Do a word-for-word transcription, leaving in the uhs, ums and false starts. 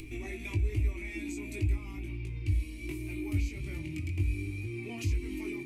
Right now, wave your hands unto God and worship Him. Worship Him for your